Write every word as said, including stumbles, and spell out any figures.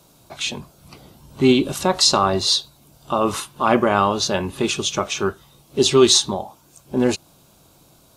action. The effect size of eyebrows and facial structure is really small, and there's